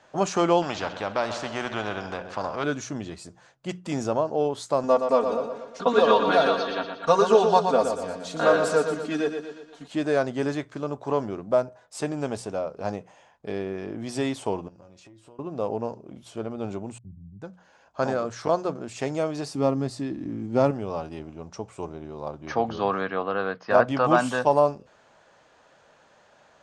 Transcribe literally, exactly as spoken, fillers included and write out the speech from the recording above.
Ama şöyle olmayacak ya, ben işte geri dönerim de falan, öyle düşünmeyeceksin. Gittiğin zaman o standartlarda kalıcı olmaya çalışacaksın. Kalıcı olmak lazım yani. Şimdi ben mesela Türkiye'de Türkiye'de yani gelecek planı kuramıyorum. Ben seninle mesela hani e, vizeyi sordum. Hani şeyi sordum da onu söylemeden önce bunu söyledim. Hani Anladım. şu anda Schengen vizesi vermesi vermiyorlar diye biliyorum. Çok zor veriyorlar diyor. Çok biliyorum. zor veriyorlar evet. Ya, ya bir burs ben de... falan